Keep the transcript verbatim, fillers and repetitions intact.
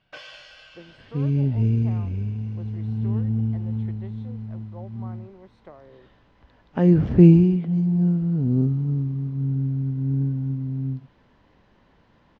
The historical old town was restored and the traditions of gold mining were started. Are you feeling